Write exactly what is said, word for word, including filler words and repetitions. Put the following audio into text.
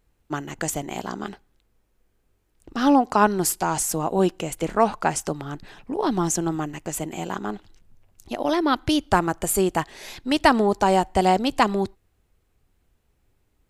näköisen elämän. Mä haluan kannustaa sua oikeasti rohkaistumaan, luomaan sun oman näköisen elämän. Ja olemaan piittaamatta siitä, mitä muut ajattelee, mitä muut